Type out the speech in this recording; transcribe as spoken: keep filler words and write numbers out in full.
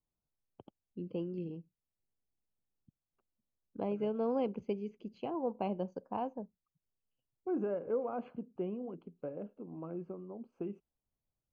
Entendi. Mas eu não lembro. Você disse que tinha algum perto da sua casa? Pois é, eu acho que tem um aqui perto, mas eu não sei